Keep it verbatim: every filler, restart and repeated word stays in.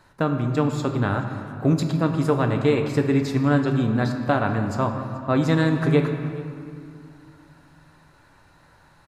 다음 민정수석이나 공직기관 비서관에게 기자들이 질문한 적이 있나 싶다라면서 어, 이제는 그게